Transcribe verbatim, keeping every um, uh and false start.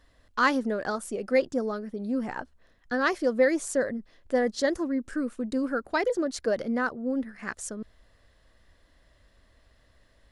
I have known Elsie a great deal longer than you have, and I feel very certain that a gentle reproof would do her quite as much good and not wound her half so much.